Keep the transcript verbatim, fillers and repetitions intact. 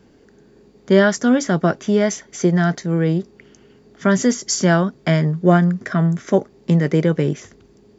there are stories about T S Sinnathuray Francis Seow and Wan Kam Fook in the database